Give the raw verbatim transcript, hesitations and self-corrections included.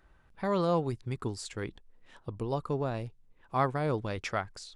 Parallel with Mickle Street, a block away, are railway tracks.